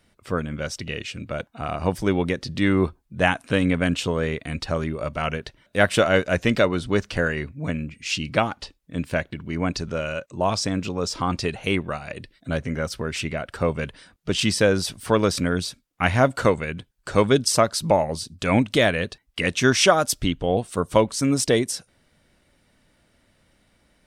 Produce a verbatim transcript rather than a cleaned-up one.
for an investigation. But uh, hopefully we'll get to do that thing eventually and tell you about it. Actually, I, I think I was with Carrie when she got infected. We went to the Los Angeles Haunted Hayride, and I think that's where she got COVID. But she says, for listeners, I have COVID. COVID sucks balls. Don't get it. Get your shots, people. For folks in the States.